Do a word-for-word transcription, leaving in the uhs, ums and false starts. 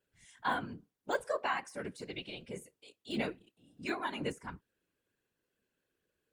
Um, let's go back sort of to the beginning, because, you know, you're running this company.